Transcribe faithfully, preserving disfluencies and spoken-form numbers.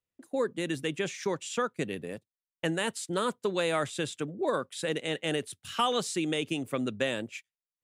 court did is they just short-circuited it. And that's not the way our system works. And, and, and it's policy making from the bench.